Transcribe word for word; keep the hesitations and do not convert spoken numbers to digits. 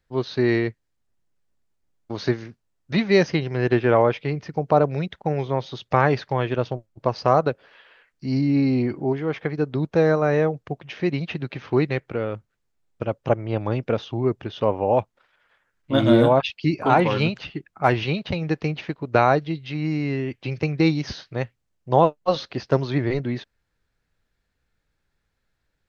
você, você vi- viver assim de maneira geral. Acho que a gente se compara muito com os nossos pais, com a geração passada, e hoje eu acho que a vida adulta ela é um pouco diferente do que foi, né, para para para minha mãe, para sua, para sua avó. E eu Aham, acho que a concordo. gente, a gente ainda tem dificuldade de, de entender isso, né? Nós que estamos vivendo isso